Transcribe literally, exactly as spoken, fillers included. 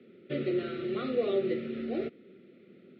எனக்கு நான் mango omelette இருக்கும்.